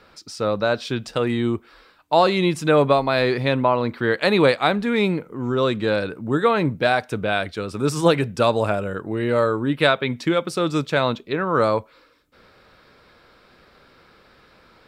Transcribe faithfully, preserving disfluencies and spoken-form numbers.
So that should tell you all you need to know about my hand modeling career. Anyway, I'm doing really good. We're going back to back, Joseph. This is like a double header. We are recapping two episodes of the challenge in a row.